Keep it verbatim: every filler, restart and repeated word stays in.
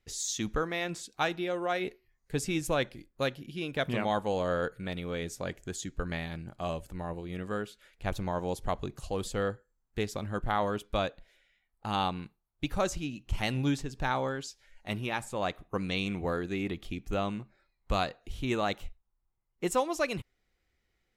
Superman's idea right, because he's like like he and Captain yeah. Marvel are in many ways like the Superman of the Marvel universe. Captain Marvel is probably closer based on her powers, but um because he can lose his powers and he has to like remain worthy to keep them, but he like it's almost like in